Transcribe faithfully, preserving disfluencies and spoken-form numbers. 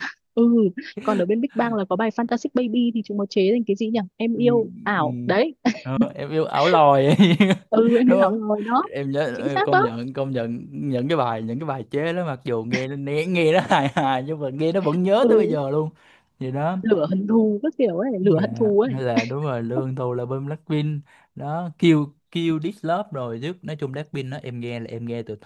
Ừ, còn ở bên Big Bang là có bài Fantastic Baby thì chúng nó chế thành cái gì nhỉ, em Ừ, yêu ừ. ảo đấy. Ờ, em yêu ảo lòi Ừ, em yêu đúng ảo không? rồi đó. Em nhớ Chính em xác công đó. nhận công nhận những cái bài những cái bài chế đó, mặc dù nghe nó nghe, nghe nó hài hài nhưng mà nghe nó vẫn nhớ tới bây Ừ, giờ luôn. Gì đó. lửa hận thù các kiểu ấy, lửa Dạ, hận thù ấy. hay là đúng rồi, lương thù là bên Blackpink đó, Kill Kill This Love rồi trước, nói chung Blackpink đó em nghe là em nghe từ